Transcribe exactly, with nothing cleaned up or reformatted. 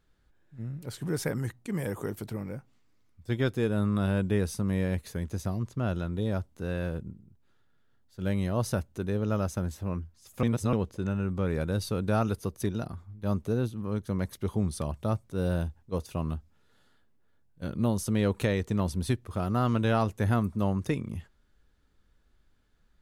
Mm. Jag skulle vilja säga mycket mer självförtroende. Jag tycker att det är den, det som är extra intressant med den, det är att eh, så länge jag har sett det, det är väl alla sen från, från årtiden när du började, så det har aldrig stått stilla. Det har inte liksom explosionsartat eh, gått från eh, någon som är okej till någon som är superstjärna, men det har alltid hänt någonting.